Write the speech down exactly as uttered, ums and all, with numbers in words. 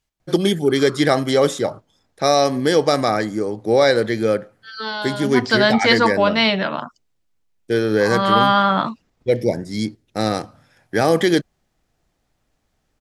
东里浦这个机场比较小，它没有办法有国外的这个飞机嗯，他只会直达能接受国这边的。内的吧？对对对，它只能啊，要转机啊。然后这个